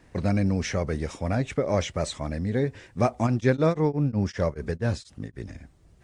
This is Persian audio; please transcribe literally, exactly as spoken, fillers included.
خوردن نوشابه خنک به آشپزخانه میره و آنجلا رو نوشابه به دست میبینه.